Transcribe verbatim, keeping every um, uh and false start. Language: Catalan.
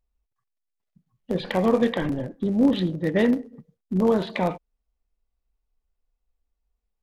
Pescador de canya i músic de vent, no els cal